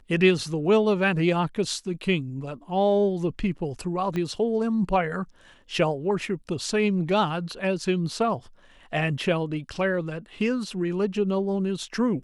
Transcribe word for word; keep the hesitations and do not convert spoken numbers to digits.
It is the will of Antiochus the king that all the people throughout his whole empire shall worship the same gods as himself, and shall declare that his religion alone is true,